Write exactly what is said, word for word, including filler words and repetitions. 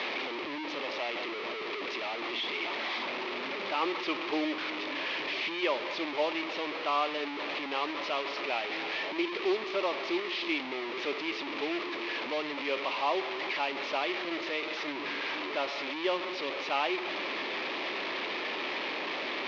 von unserer Seite noch Potenzial besteht. Dann zu Punkt vier, zum horizontalen Finanzausgleich. Mit unserer Zustimmung zu diesem Punkt wollen wir überhaupt kein Zeichen setzen, dass wir zurzeit